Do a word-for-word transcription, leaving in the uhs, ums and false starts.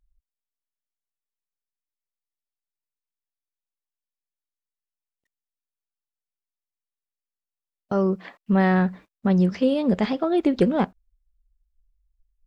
Ừ, mà mà nhiều khi á người ta hay có cái tiêu chuẩn là